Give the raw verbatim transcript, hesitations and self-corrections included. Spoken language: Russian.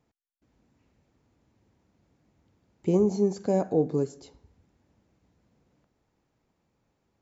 пензенская область